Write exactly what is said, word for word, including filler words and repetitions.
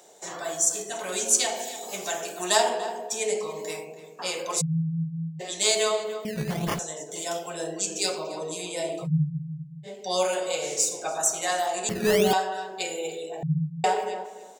del país. Y esta provincia en particular tiene con qué. Eh, por el minero, en el triángulo del litio con Bolivia y con por eh, su capacidad agrícola, eh,